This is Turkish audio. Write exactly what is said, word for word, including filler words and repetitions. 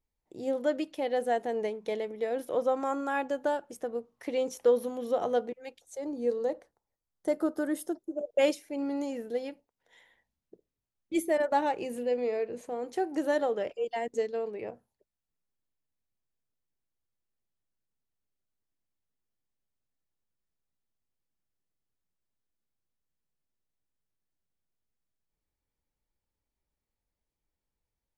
Yılda bir kere zaten denk gelebiliyoruz. O zamanlarda da işte bu cringe dozumuzu alabilmek için yıllık tek oturuşta beş filmini izleyip bir sene daha izlemiyoruz falan. Çok güzel oluyor, eğlenceli oluyor.